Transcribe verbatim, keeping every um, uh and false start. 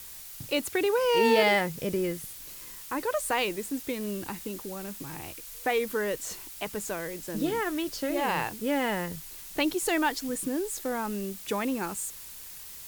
It's pretty weird. Yeah, it is. I gotta say, this has been, I think, one of my favourite episodes. And yeah, me too. Yeah. Yeah. Thank you so much, listeners, for um joining us.